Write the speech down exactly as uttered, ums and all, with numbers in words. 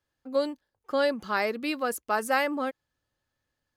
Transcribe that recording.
लागून खंय भायर बी वचपा जाय म्हण